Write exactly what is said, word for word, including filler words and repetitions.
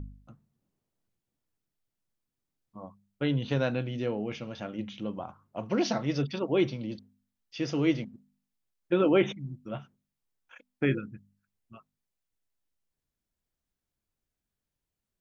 啊，所以你现在能理解我为什么想离职了吧？啊，不是想离职，其实我已经离职，其实我已经，其实我已经离职了。对的，对的。